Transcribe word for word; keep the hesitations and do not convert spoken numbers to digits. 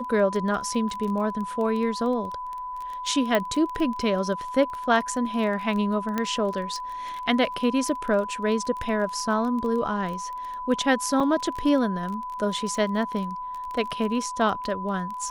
girl did not seem to be more than four years old. She had two pigtails of thick flaxen hair hanging over her shoulders, and at Katie's approach raised a pair of solemn blue eyes, which had so much appeal in them, though she said nothing, that Katie stopped at once.